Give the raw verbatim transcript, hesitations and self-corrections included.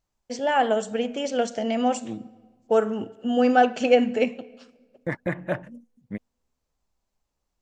Tesla, a los British los tenemos por muy mal cliente.